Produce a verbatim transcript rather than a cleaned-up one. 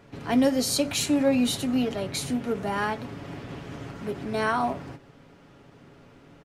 I know the six shooter used to be like super bad, but now